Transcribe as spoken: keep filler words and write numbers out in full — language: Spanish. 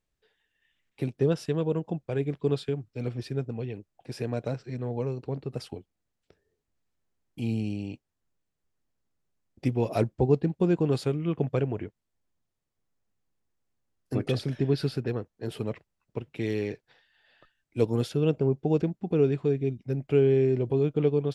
Que el tema se llama por un compadre que él conoció en las oficinas de Moyan, que se llama Taz, eh, no me acuerdo cuánto Tazuel. Y tipo, al poco tiempo de conocerlo, el compadre murió. Pucha. Entonces el tipo hizo ese tema en su honor, porque lo conoció durante muy poco tiempo, pero dijo de que dentro de lo poco que lo conoció,